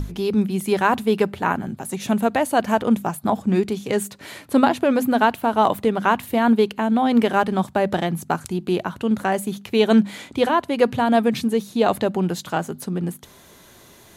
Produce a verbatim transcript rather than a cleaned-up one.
geben, wie sie Radwege planen, was sich schon verbessert hat und was noch nötig ist. Zum Beispiel müssen Radfahrer auf dem Radfernweg R neun gerade noch bei Brenzbach die B achtunddreißig queren. Die Radwegeplaner wünschen sich hier auf der Bundesstraße zumindest